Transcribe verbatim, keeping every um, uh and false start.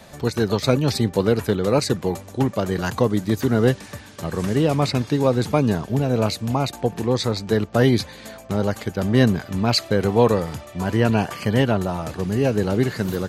Después de dos años sin poder celebrarse por culpa de la covid diecinueve, la romería más antigua de España, una de las más populosas del país, una de las que también más fervor mariana genera, la romería de la Virgen de la